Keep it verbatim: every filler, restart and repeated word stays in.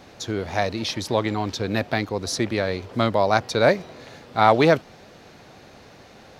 who have had issues logging on to NetBank or the C B A mobile app today. Uh, we have